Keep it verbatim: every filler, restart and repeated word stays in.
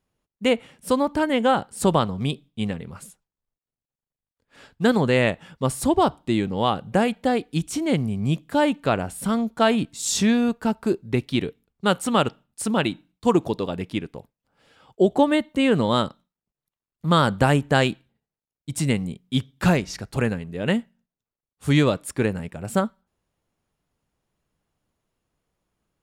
で、その種がそばの実になります。なので、まあ、そばっていうのはだいたいいちねんににかいからさんかい収穫できる。まあ、つまり、つまり取ることができると。お米っていうのは、まあだいたいいちねんにいっかいしか取れないんだよね。冬は作れないからさ。